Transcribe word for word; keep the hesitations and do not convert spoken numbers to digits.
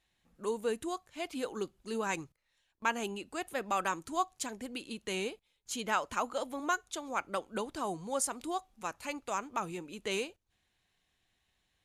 Đối với thuốc hết hiệu lực lưu hành, ban hành nghị quyết về bảo đảm thuốc, trang thiết bị y tế, chỉ đạo tháo gỡ vướng mắc trong hoạt động đấu thầu mua sắm thuốc và thanh toán bảo hiểm y tế.